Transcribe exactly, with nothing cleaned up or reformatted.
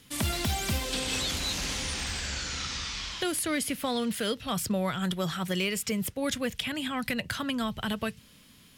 Those stories to follow in full, plus more, and we'll have the latest in sport with Kenny Harkin coming up at about